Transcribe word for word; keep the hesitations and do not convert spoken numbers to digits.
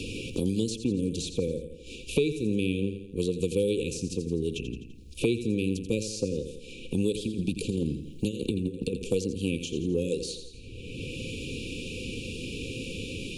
There must be no despair. Faith in man was of the very essence of religion. Faith in man's best self, in what he would become, not in what at present he actually was.